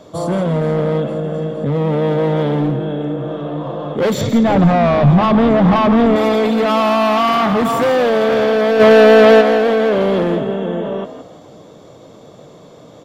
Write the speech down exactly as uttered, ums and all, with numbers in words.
عشقینن ها همه همه یا حسین